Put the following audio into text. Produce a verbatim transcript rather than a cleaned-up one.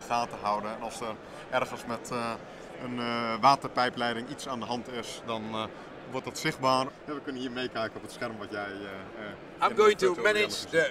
gaten houden. En als er ergens met uh, een uh, waterpijpleiding iets aan de hand is, dan uh, wordt dat zichtbaar. Ja, we kunnen hier meekijken op het scherm wat jij... Uh, uh, I'm going to manage the